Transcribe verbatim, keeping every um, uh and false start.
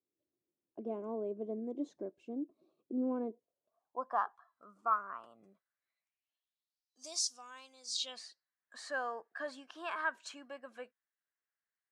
Again, I'll leave it in the description. And you want to look up Vine. This Vine is just so, because you can't have too big of a